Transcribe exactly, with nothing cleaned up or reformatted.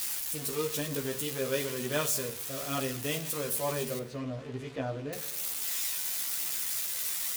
introducendo obiettivi e regole diverse per aree dentro e fuori dalla zona edificabile.